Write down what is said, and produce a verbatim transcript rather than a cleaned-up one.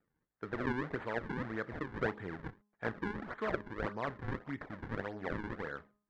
The video link is also on the episode's webpage, and please subscribe to our Mod YouTube channel while you're there.